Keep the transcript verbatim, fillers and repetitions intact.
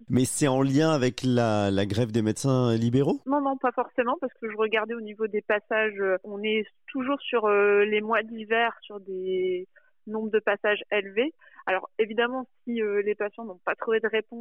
Mais c'est en lien avec la, la grève des médecins libéraux ? Non, non, pas forcément, parce que je regardais au niveau des passages, on est toujours sur euh, les mois d'hiver, sur des nombres de passages élevés. Alors évidemment, si euh, les patients n'ont pas trouvé de réponse